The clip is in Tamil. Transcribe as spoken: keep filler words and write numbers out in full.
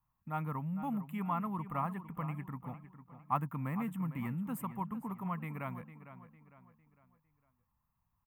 நாங்க ரொம்ப முக்கியமான ஒரு ப்ராஜெக்ட் பண்ணிக்கிட்டு இருக்கோம். அதுக்கு மேனேஜ்மெண்ட் எந்த சப்போர்ட்டும் கொடுக்க மாட்டேங்கிறாங்க.